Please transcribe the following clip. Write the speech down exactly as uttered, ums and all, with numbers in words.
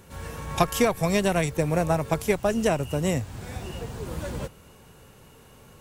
바퀴가 공연자라기 때문에 나는 바퀴가 빠진 줄 알았더니